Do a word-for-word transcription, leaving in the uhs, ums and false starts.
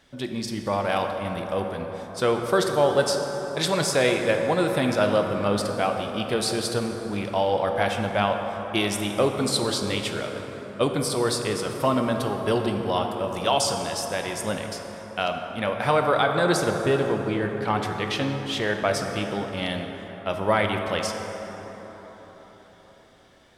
Subject needs to be brought out in the open. So first of all, let's, I just want to say that one of the things I love the most about the ecosystem we all are passionate about is the open source nature of it. Open source is a fundamental building block of the awesomeness that is Linux. Uh, you know, however, I've noticed a bit of a weird contradiction shared by some people in a variety of places.